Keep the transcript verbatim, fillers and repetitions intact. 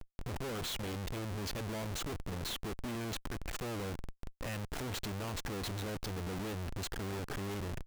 The horse maintained his headlong swiftness, with ears pricked forward, and thirsty nostrils exulting in the wind his career created.